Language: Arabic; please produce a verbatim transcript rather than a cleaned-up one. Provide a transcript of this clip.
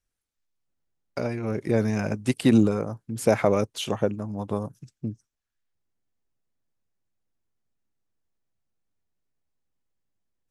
ايوه، يعني اديكي المساحة بقى تشرحي لنا الموضوع.